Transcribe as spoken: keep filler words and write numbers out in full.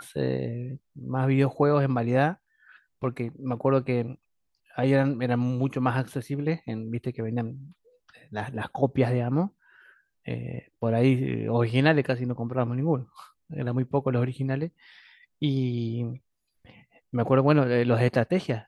eh, más videojuegos en variedad, porque me acuerdo que ahí eran, eran mucho más accesibles, en, viste que venían las, las copias, digamos. Eh, por ahí eh, originales casi no comprábamos ninguno, eran muy pocos los originales. Y me acuerdo, bueno, de los de estrategias,